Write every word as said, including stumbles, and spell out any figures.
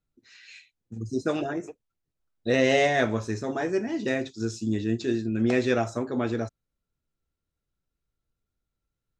Vocês são mais. É, vocês são mais energéticos, assim. A gente, na minha geração, que é uma geração.